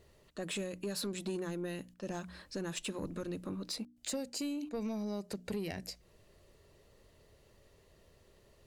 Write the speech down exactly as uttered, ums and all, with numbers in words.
Takže ja som vždy najmä teda za návštevou odbornej pomoci. Čo ti pomohlo to prijať?